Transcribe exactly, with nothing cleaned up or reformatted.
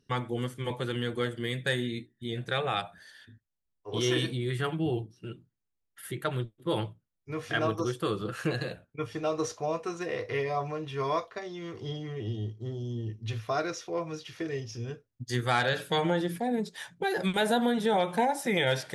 uma goma, uma coisa meio gosmenta e, e entra lá. Ou E, seja, e o jambu fica muito bom. no É final muito das, gostoso. no final das contas, é, é a mandioca em, em- em- de várias formas diferentes, né? De várias formas diferentes. Mas, mas a mandioca, assim, eu acho que